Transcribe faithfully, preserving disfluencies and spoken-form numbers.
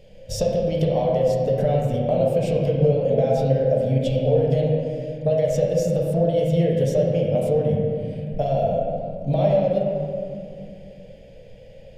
Second week in August, that crowns the unofficial Goodwill Ambassador of Eugene, Oregon. Like I said, this is the fortieth year, just like me, I'm forty. Uh, my